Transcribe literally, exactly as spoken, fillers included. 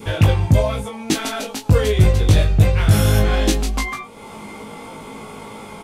Tell them boys I'm not afraid to let the